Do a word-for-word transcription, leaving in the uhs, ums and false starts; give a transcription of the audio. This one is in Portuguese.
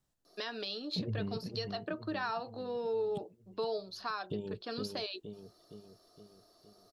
minha mente pra Uhum, conseguir até uhum, procurar uhum, uhum. algo bom, sabe? Sim, Porque eu não sim, sei. sim, sim, sim, sim.